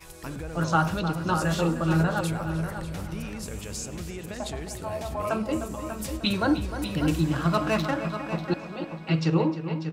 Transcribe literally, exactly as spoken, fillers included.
और साथ में जितना प्रेशर ऊपर लग रहा है बॉटम पे पी वन यानी कि यहाँ का प्रेशर एच रो